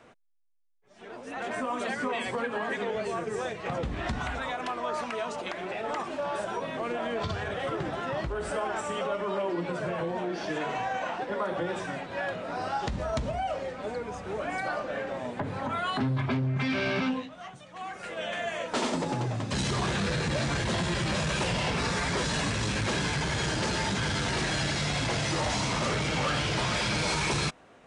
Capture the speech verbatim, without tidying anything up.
First song Steve ever wrote with this band. Holy shit. In my basement. I'm going to school.